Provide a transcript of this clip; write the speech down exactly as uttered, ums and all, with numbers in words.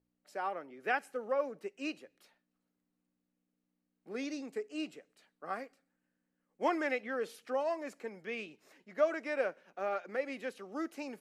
out on you. That's the road to Egypt. Leading to Egypt, right? One minute you're as strong as can be. You go to get a uh, maybe just a routine